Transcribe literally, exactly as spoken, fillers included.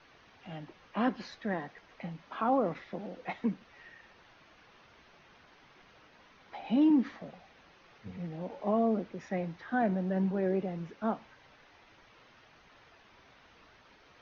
and abstract and powerful and painful, you know, all at the same time, and then where it ends up.